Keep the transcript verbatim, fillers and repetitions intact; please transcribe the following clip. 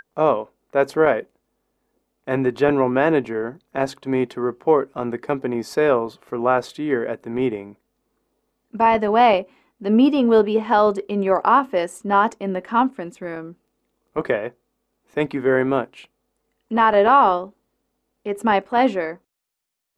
Oh, that's right. And the general manager asked me to report on the company's sales for last year at the meeting. By the way, the meeting will be held in your office, not in the conference room. Okay. Thank you very much. Not at all. It's my pleasure.